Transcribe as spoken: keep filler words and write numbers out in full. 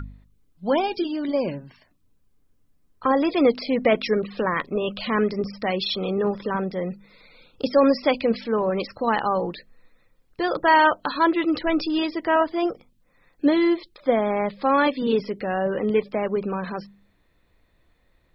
Where do you live? I live in a two-bedroom flat near Camden Station in North London. It's on the second floor and it's quite old. Built about one hundred twenty years ago, I think. Moved there five years ago and lived there with my husband.